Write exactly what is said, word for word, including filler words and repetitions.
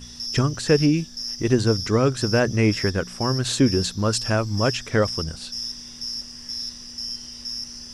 "Junk," said he, "it is of drugs of that nature that pharmaceutists must have much carefulness."